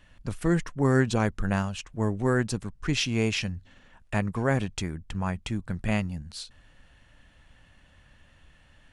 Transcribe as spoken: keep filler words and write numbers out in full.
The first words I pronounced were words of appreciation and gratitude to my two companions.